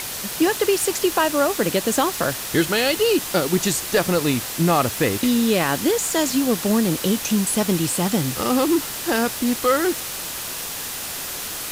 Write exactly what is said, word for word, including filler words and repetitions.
You have to be sixty-five or over to get this offer. Here's my I D, uh, which is definitely not a fake. Yeah, this says you were born in eighteen seventy-seven. Um, happy birthday.